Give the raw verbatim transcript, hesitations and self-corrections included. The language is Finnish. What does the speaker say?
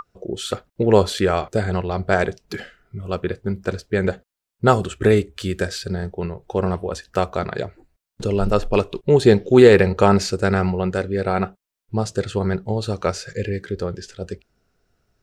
kuussa ulos ja tähän ollaan päädytty. Me ollaan pidetty nyt tällaista pientä nauhoitusbreikkiä tässä näin kun koronavuosi takana ja nyt ollaan taas palattu uusien kujeiden kanssa. Tänään mulla on täällä vieraana Master Suomen osakas rekrytointistrategia